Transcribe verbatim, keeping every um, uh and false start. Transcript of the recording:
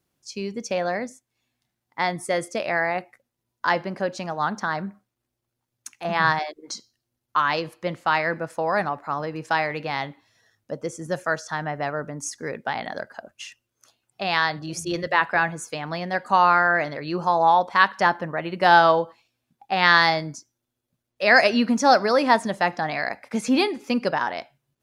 to the Taylors and says to Eric, I've been coaching a long time and mm-hmm. I've been fired before and I'll probably be fired again, but this is the first time I've ever been screwed by another coach. And you see in the background his family in their car and their U-Haul all packed up and ready to go. And Eric, you can tell it really has an effect on Eric because he didn't think about it.